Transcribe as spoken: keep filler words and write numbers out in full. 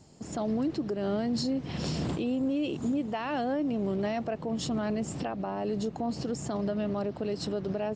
São muito grande e me, me dá ânimo, né, para continuar nesse trabalho de construção da memória coletiva do Brasil.